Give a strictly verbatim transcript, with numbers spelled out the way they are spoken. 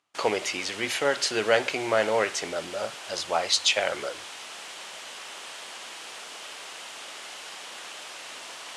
Committees refer to the ranking minority member as vice chairman.